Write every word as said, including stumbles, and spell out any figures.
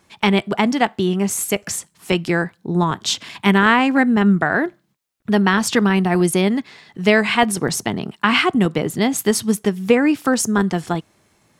And it ended up being a six-figure launch. And I remember the mastermind I was in, their heads were spinning. I had no business. This was the very first month of like